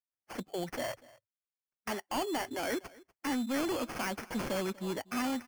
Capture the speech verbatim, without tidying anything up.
support it. And on that note, I'm really excited to share with you that I have